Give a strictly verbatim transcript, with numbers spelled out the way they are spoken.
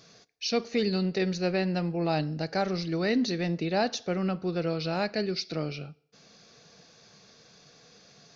Sóc fill d'un temps de venda ambulant, de carros lluents i ben tirats per una poderosa haca llustrosa.